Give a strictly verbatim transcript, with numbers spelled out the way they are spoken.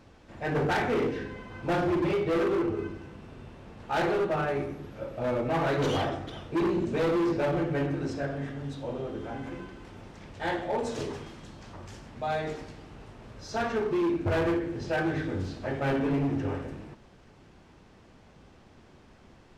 and the package must be made deliverable either by, uh, not either by, in various government medical establishments all over the country, and also by such of the private establishments as might be willing to join.